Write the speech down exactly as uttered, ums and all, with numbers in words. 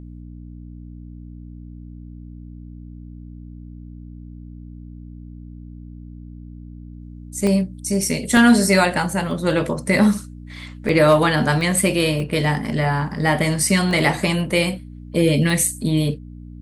Sí, sí, sí. Yo no sé si va a alcanzar un solo posteo, pero bueno, también sé que, que la, la, la atención de la gente eh, no es